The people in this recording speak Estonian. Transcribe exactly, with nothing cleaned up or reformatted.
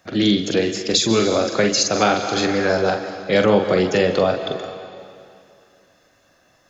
liidreid, kes julgevad kaitsta väärtusi, millele Euroopa idee toetub.